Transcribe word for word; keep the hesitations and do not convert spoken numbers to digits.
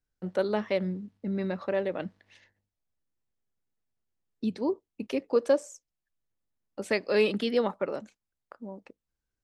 cantarlas en, en mi mejor alemán. ¿Y tú? ¿Y qué escuchas? O sea, oye, ¿en qué idiomas, perdón? Como que...